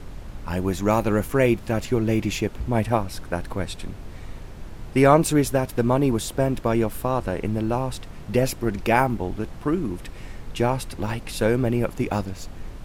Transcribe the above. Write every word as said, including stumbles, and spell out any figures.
"I was rather afraid that your ladyship might ask that question. The answer is that the money was spent by your father in the last desperate gamble that proved, just like so many of the others,